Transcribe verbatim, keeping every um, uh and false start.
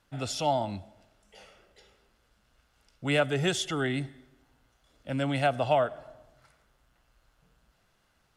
the song. We have the history, and then we have the heart.